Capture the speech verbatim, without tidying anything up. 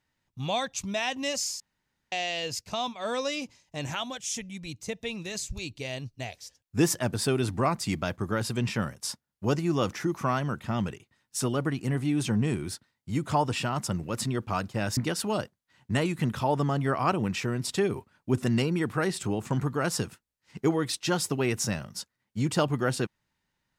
March Madness has come early, and how much should you be tipping this weekend? Next. This episode is brought to you by Progressive Insurance. Whether you love true crime or comedy, celebrity interviews or news, you call the shots on what's in your podcast. And guess what? Now you can call them on your auto insurance too with the Name Your Price tool from Progressive. It works just the way it sounds. You tell Progressive